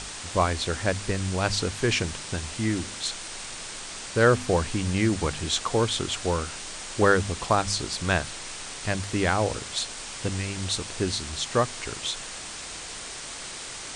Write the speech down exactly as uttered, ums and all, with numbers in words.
Visor had been less efficient than Hugh's. Therefore he knew what his courses were, where the classes met, and the hours, the names of his instructors.